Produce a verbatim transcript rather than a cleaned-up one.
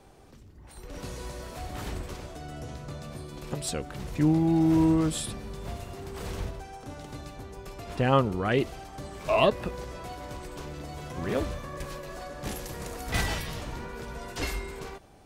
I'm so confused. Down, right, up? Real?